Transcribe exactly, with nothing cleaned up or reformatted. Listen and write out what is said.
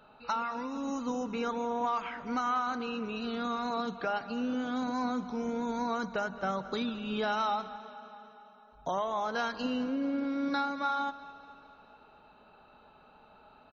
أعوذ بالرحمن منك إن كنت تقيا قال إنما